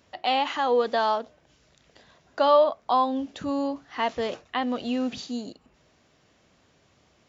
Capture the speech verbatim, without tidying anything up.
I have gone on to have M U P